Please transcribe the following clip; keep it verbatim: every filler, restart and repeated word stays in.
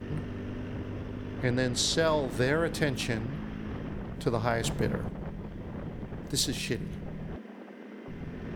and then sell their attention to the highest bidder. This is shitty.